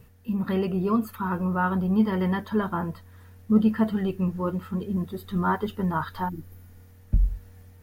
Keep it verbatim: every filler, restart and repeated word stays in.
In Religionsfragen waren die Niederländer tolerant, nur die Katholiken wurden von ihnen systematisch benachteiligt.